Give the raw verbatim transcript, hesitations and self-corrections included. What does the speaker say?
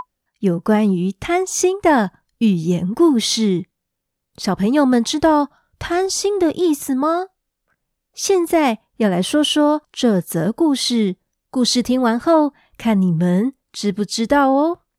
有关于贪心的寓言故事。小朋友们知道贪心的意思吗？现在要来说说这则故事，故事听完后，看你们知不知道哦。